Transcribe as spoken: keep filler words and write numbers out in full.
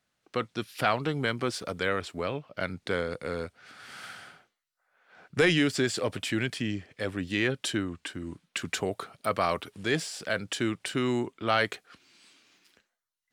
but the founding members are there as well, and uh, uh, they use this opportunity every year to to to talk about this and to to like